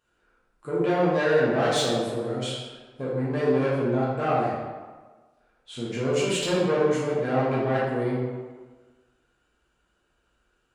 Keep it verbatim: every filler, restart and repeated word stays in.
Go down there and buy some for us, that we may live and not die." So Joseph's ten brothers went down to buy grain.